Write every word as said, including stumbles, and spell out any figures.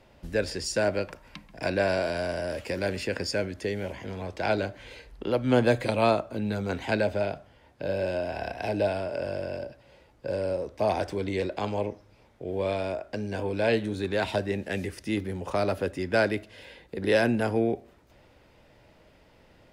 الدرس السابق على كلام الشيخ الإسلام ابن تيمية رحمه الله تعالى لما ذكر أن من حلف على طاعة ولي الأمر وأنه لا يجوز لأحد أن يفتيه بمخالفة ذلك، لأنه